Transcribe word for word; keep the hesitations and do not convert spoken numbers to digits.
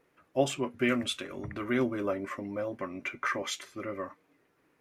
Also at Bairnsdale, the railway line from Melbourne to crossed the river.